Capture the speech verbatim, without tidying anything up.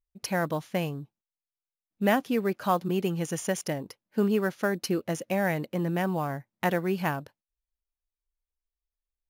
terrible thing. Matthew recalled meeting his assistant, whom he referred to as Aaron in the memoir, at a rehab.